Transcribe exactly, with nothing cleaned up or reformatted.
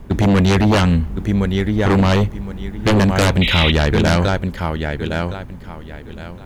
คือพิมพ์วันนี้หรือยังคือพิมพ์วันนี้หรือยังรู้ไหมเรื่องนั้นกลายเป็นข่าวใหญ่ไปแล้วกลายเป็นข่าวใหญ่ไปแล้วกลายเป็นข่าวใหญ่ไปแล้ว